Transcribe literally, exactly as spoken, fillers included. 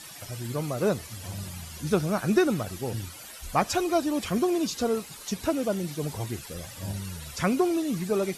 사실 이런 말은 음. 있어서는 안 되는 말이고 음. 마찬가지로 장동민이 지탄을, 지탄을 받는 지점은 거기에 있어요. 음. 장동민이 유별나게